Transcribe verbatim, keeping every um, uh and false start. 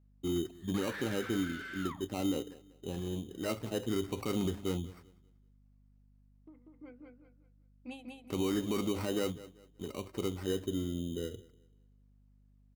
دي من اكتر الحاجات اللي بتعلق، يعني لاكتر الحاجات اللي بتفكرني بفريندز. طب اقول لك برضو حاجه من اكتر الحاجات اللي